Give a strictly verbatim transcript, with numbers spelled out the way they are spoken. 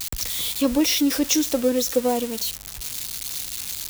Я больше не хочу с тобой разговаривать.